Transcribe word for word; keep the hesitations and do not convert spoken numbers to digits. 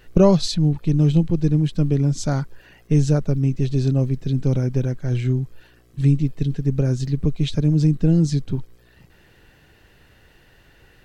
próximo, porque nós não poderemos também lançar exatamente às dezenove e trinta horário de Aracaju, vinte e trinta de Brasília, porque estaremos em trânsito.